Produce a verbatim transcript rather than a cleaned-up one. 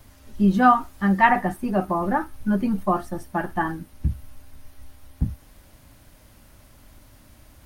I jo, encara que siga pobre, no tinc forces per tant.